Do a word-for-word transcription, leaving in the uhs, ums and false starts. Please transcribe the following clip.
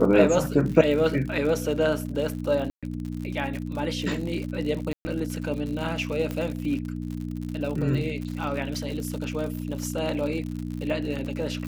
اي فبس بس عشان اي بس اي بس ده ده يا اسطى يعني يعني معلش مني دي ممكن يكون قلة ثقة منها شوية فاهم فيك، اللي هو ممكن امم ايه او يعني مثلا قلة ثقة شوية في نفسها اللي هو ايه لا ده, ده كده شكله